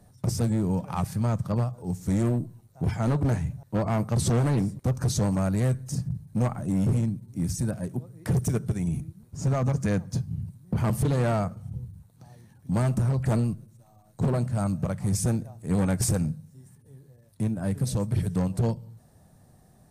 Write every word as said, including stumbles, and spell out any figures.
asagii oo caafimaad qaba oo fayow waxaan ognahay oo aan qarsoonayn dadka Soomaaliyeed nooc ay yihiin iyo sida ay u kartida badan yihiin sidaa darteed waxaan filayaa maanta halkan kulankan barakaysan ee wanaagsan in ay ka soo bixi doonto